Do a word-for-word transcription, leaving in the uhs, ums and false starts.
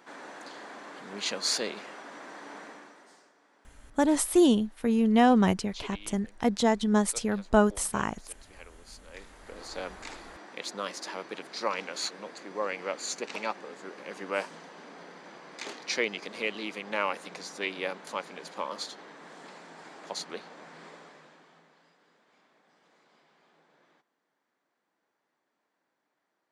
and we shall see. Let us see, for you know, my dear captain, a judge must hear both sides. We had all the snow, but um, it's nice to have a bit of dryness and not to be worrying about slipping up over, everywhere. The train you can hear leaving now, I think, is the um, five minutes past, possibly.